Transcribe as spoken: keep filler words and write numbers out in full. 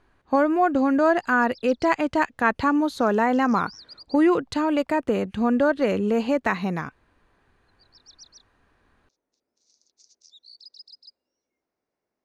ᱦᱚᱲᱢᱚ ᱰᱷᱚᱸᱰᱚᱨ ᱟᱨ ᱮᱴᱟᱜ ᱮᱴᱟᱜ ᱠᱟᱴᱷᱟᱢᱳ ᱥᱚᱞᱟᱭ ᱞᱟᱢᱟ ᱦᱩᱭᱩᱜ ᱴᱷᱟᱣ ᱞᱮᱠᱟᱛᱮ ᱰᱷᱚᱸᱰᱚᱨ ᱨᱮ ᱞᱮᱦᱮ ᱛᱟᱦᱮᱸᱱᱟ ᱾